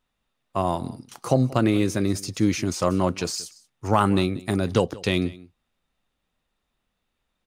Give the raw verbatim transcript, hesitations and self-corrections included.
um, companies and institutions are not just running and adopting